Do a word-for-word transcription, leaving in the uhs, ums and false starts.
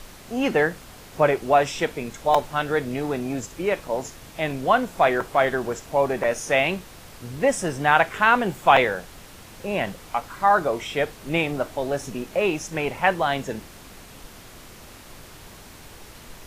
either, but it was shipping twelve hundred new and used vehicles, and one firefighter was quoted as saying, "This is not a common fire." And a cargo ship named the Felicity Ace made headlines in